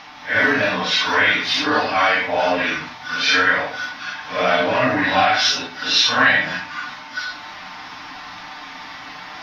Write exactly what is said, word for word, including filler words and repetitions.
Everything looks great. It's real high quality material. But I want to relax the, the spring.